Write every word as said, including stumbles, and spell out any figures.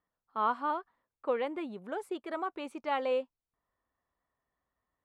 ஆஹா, குழந்தை இவ்ளோ சீக்கிரமா பேசிட்டாளே!